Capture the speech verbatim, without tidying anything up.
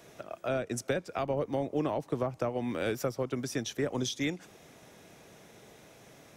äh, ins Bett, aber heute Morgen ohne aufgewacht. Darum äh, ist das heute ein bisschen schwer. Und es stehen